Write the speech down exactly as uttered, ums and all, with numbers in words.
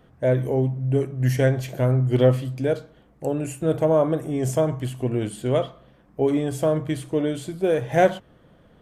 Yani o düşen çıkan grafikler, onun üstüne tamamen insan psikolojisi var. O insan psikolojisi de her